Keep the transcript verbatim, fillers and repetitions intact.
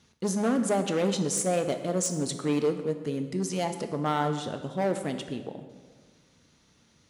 It is no exaggeration to say that Edison was greeted with the enthusiastic homage of the whole French people.